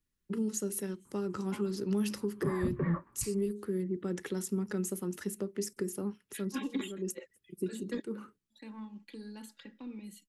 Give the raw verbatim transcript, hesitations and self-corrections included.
Bon, ça sert pas à grand-chose. Moi, je trouve que c'est mieux que j'ai pas de classement comme ça, ça me stresse pas plus que ça. Ça me suffit déjà le stress des études et tout. Faire en classe prépa, mais c'est